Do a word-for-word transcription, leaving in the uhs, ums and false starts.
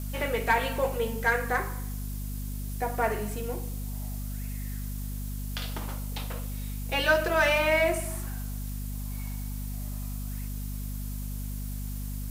Este metálico me encanta, está padrísimo. El otro es